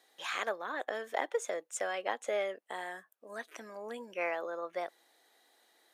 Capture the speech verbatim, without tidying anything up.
we had a lot of episodes, so I got to uh, let them linger a little bit.